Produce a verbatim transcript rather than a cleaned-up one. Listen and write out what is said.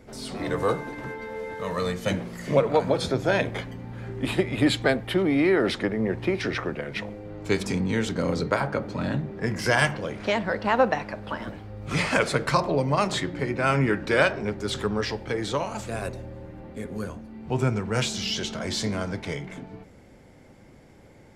Sweet of her. Don't really think... What, what, what's to think? You, you spent two years getting your teacher's credential. Fifteen years ago as a backup plan. Exactly. Can't hurt to have a backup plan. Yeah, it's a couple of months. You pay down your debt, and if this commercial pays off... Dad, it will. Well, then the rest is just icing on the cake.